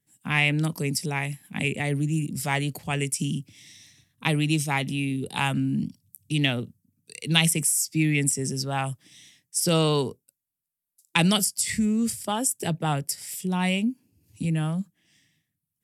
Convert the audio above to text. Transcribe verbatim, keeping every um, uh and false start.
I am not going to lie. I, I really value quality. I really value, um, you know, nice experiences as well. So I'm not too fussed about flying, you know.